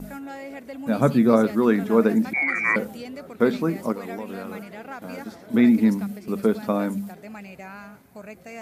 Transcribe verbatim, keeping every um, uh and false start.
Now, I hope you guys really enjoyed that interview. Personally, I got a lot out of it. Uh, just meeting him for the first time.